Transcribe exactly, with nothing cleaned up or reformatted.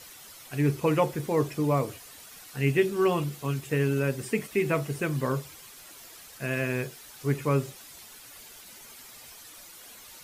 and he was pulled up before two out. And he didn't run until uh, the sixteenth of December, uh, which was